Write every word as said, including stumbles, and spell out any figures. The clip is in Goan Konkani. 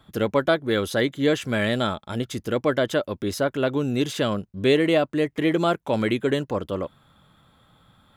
चित्रपटाक वेवसायीक यश मेळ्ळें ना आनी चित्रपटाच्या अपेसाक लागून निर्शेवन, बेर्डे आपले ट्रेडमार्क कॉमेडीकडेन परतलो.